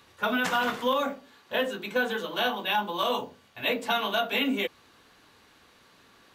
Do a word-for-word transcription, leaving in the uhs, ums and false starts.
Coming up on the floor, that's because there's a level down below, and they tunneled up in here.